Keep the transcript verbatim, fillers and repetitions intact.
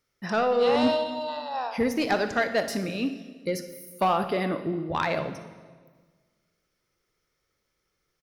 Oh, yeah. Here's the other part that to me is fucking wild.